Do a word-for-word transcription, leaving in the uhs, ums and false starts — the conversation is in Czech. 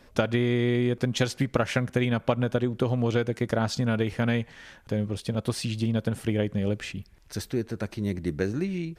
Tady je ten čerstvý prašan, který napadne tady u toho moře, tak je krásně nadejchaný. Ten je prostě na to sjíždění, na ten freeride nejlepší. Cestujete taky někdy bez lyží?